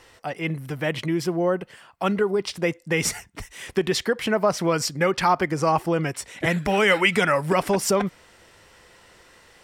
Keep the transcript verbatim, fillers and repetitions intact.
uh, in the Veg News Award, under which they they the description of us was "No topic is off limits," and boy, are we gonna ruffle some.